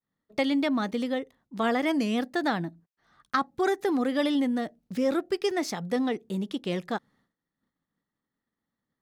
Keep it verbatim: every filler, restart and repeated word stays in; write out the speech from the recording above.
ഹോട്ടലിന്റെ മതിലുകൾ വളരെ നേർത്തതാണ്, അപ്പുറത്തെ മുറികളിൽ നിന്ന് വെറുപ്പിക്കുന്ന ശബ്ദങ്ങൾ എനിക്ക് കേൾക്കാം.